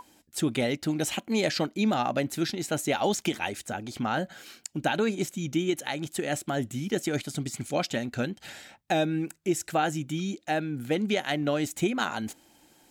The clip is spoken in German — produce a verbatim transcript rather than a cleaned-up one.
zur Geltung. Das hatten wir ja schon immer, aber inzwischen ist das sehr ausgereift, sage ich mal. Und dadurch ist die Idee jetzt eigentlich zuerst mal die, dass ihr euch das so ein bisschen vorstellen könnt, ähm, ist quasi die, ähm, wenn wir ein neues Thema anfangen,